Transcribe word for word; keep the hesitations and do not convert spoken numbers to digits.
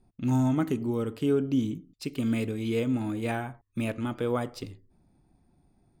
Ngo ma kiguro ki odi ci kimedo iye moo yaa mit ma pe wacci.